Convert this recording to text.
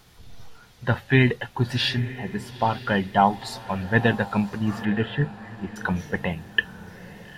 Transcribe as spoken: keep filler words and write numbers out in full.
The failed acquisition has sparked doubts on whether the company's leadership is competent.